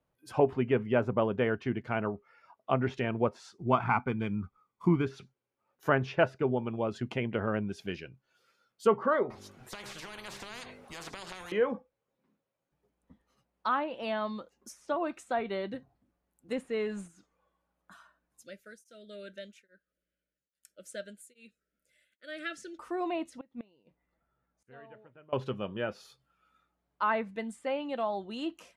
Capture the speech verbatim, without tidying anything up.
hopefully give Jezebel a day or two to kind of understand what's what happened and who this Francesca woman was who came to her in this vision. So, crew, thanks for joining us tonight. Jezebel, how are you? I am so excited. This is it's my first solo adventure of seventh Sea, and I have some crewmates with me. Very so, different than most of them, yes. I've been saying it all week.